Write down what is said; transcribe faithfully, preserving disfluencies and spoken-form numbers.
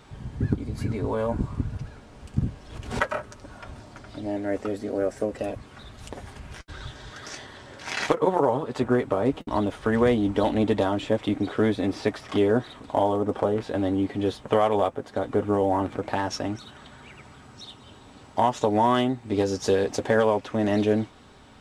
You can see the oil. And then right there's the oil fill cap. But overall, it's a great bike. On the freeway, you don't need to downshift. You can cruise in sixth gear all over the place, and then you can just throttle up. It's got good roll-on for passing. Off the line, because it's a it's a parallel twin engine,